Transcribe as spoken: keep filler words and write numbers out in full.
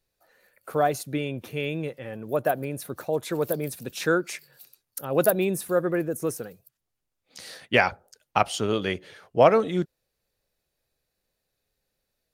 Christ being king and what that means for culture, what that means for the church, uh, what that means for everybody that's listening. Yeah, absolutely. Why don't you